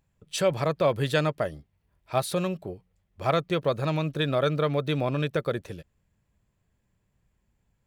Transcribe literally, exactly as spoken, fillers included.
ସ୍ୱଚ୍ଛ ଭାରତ ଅଭିଯାନ ପାଇଁ ହାସନଙ୍କୁ ଭାରତୀୟ ପ୍ରଧାନମନ୍ତ୍ରୀ ନରେନ୍ଦ୍ର ମୋଦୀ ମନୋନୀତ କରିଥିଲେ ।